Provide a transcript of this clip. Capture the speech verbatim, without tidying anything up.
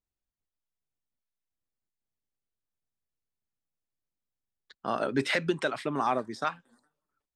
اه، بتحب انت الافلام العربي صح؟